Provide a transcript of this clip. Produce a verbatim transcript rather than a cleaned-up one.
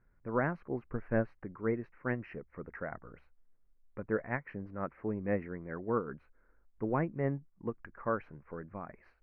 The rascals professed the greatest friendship for the trappers, but their actions not fully measuring their words, the white men looked to Carson for advice.